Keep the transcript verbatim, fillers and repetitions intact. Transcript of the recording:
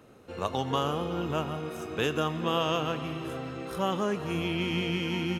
ואומר לך בדמייך חיי